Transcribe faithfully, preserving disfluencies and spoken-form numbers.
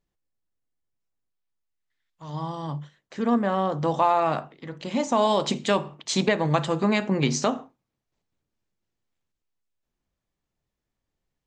아, 그러면 너가 이렇게 해서 직접 집에 뭔가 적용해 본 게 있어?